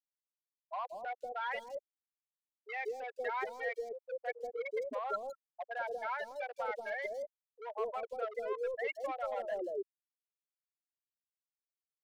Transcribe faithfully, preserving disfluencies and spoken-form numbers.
Online एक से चार व्यक्ति पर हमरा काज करबाक है वो हमर सहयोग नहीं कर रहल है।